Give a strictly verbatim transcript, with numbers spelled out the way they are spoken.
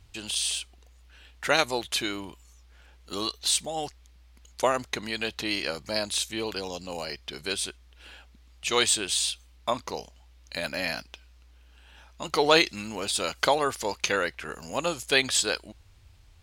Christians traveled to the small farm community of Mansfield, Illinois, to visit Joyce's uncle and aunt. Uncle Leighton was a colorful character, and one of the things that